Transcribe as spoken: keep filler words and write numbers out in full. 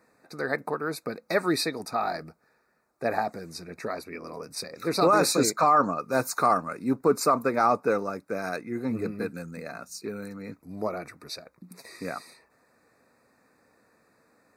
to their headquarters, but every single time that happens, and it drives me a little insane. There's well, that's just karma. That's karma. You put something out there like that, you're going to get mm-hmm. bitten in the ass. You know what I mean? one hundred percent. Yeah.